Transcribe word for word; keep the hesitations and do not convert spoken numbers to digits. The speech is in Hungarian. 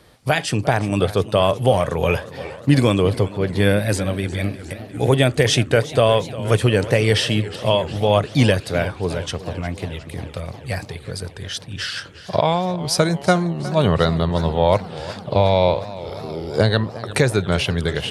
Váltsunk pár mondatot a varról. Mit gondoltok, hogy ezen a vé bén hogyan teljesített, a, vagy hogyan teljesít a var, illetve hozzácsaphatnánk egyébként a játékvezetést is? A, szerintem nagyon rendben van a var. A, engem kezdetben sem ideges